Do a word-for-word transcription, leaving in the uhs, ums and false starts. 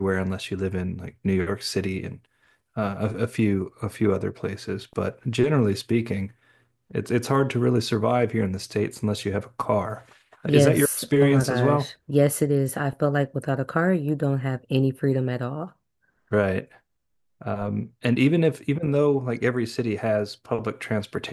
everywhere unless you live in like New York City and uh, a, a few a few other places. But generally speaking, it's it's hard to really survive here in the States unless you have a car. Is that your Yes. Oh my experience as well? gosh. Yes, it is. I feel like without a car, you don't have any freedom at all. Right. Um, and even if even though like every city has public transportation,